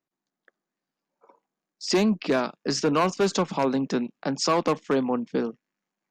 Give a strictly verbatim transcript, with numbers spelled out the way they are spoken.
Saint Gia is northwest of Harlington and south of Raymondville.